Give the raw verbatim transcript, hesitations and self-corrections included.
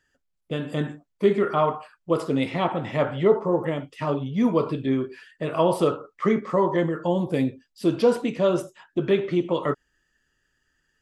and, and figure out what's going to happen, have your program tell you what to do, and also pre-program your own thing. So just because the big people are